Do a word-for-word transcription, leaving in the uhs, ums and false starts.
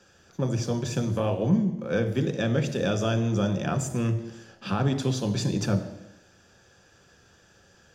Man sich so ein bisschen, warum will er, möchte er seinen, seinen ernsten Habitus so ein bisschen etablieren.